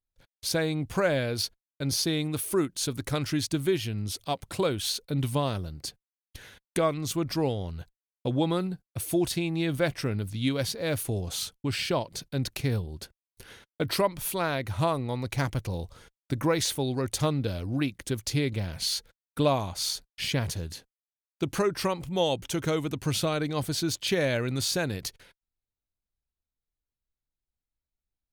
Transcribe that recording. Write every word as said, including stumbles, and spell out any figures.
saying prayers and seeing the fruits of the country's divisions up close and violent. Guns were drawn. A woman, a fourteen-year veteran of the U S Air Force, was shot and killed. A Trump flag hung on the Capitol. The graceful rotunda reeked of tear gas. Glass shattered. The pro-Trump mob took over the presiding officer's chair in the Senate